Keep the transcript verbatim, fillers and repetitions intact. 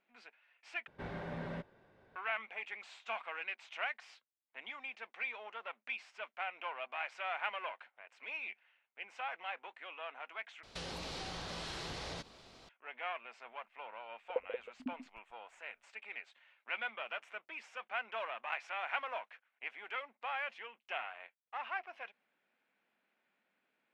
Sick rampaging stalker in its tracks? Then you need to pre-order The Beasts of Pandora by Sir Hammerlock. That's me. Inside my book you'll learn how to extra... regardless of what flora or fauna is responsible for said stickiness. Remember, that's The Beasts of Pandora by Sir Hammerlock. If you don't buy it, you'll die. A hypothetical...